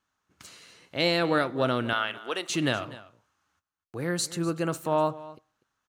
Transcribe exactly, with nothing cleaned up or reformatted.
And we're at one oh nine. Wouldn't you know? Where's Tua gonna fall?